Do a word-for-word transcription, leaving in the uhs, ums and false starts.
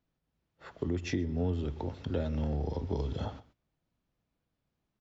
включи музыку для нового года